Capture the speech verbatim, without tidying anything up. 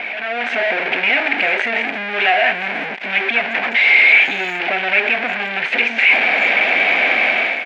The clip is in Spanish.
Una esa oportunidad porque a veces no la dan, no, no hay tiempo. Y cuando no hay tiempo es aún más triste.